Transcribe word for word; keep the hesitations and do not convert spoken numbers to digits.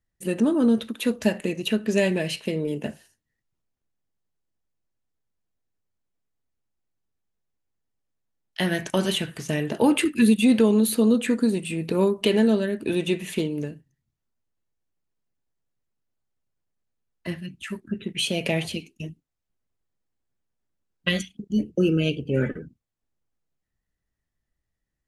izledim ama Notebook çok tatlıydı. Çok güzel bir aşk filmiydi. Evet, o da çok güzeldi. O çok üzücüydü. Onun sonu çok üzücüydü. O genel olarak üzücü bir filmdi. Evet, çok kötü bir şey gerçekten. Ben şimdi uyumaya gidiyorum.